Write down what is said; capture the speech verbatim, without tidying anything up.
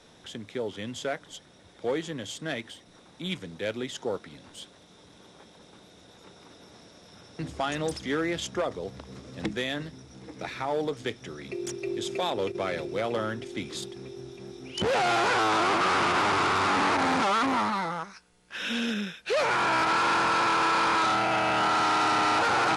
and kills insects, poisonous snakes, even deadly scorpions. Final furious struggle, and then the howl of victory is followed by a well-earned feast.